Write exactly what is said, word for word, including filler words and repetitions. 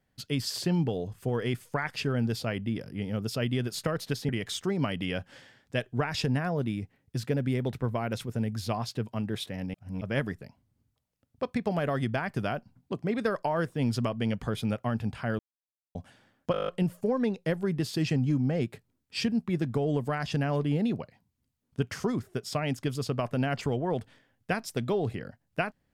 a symbol for a fracture in this idea, you know, this idea that starts to seem the extreme idea that rationality is going to be able to provide us with an exhaustive understanding of everything. But people might argue back to that. Look, maybe there are things about being a person that aren't entirely rational, but informing every decision you make shouldn't be the goal of rationality anyway. The truth that science gives us about the natural world, that's the goal here. That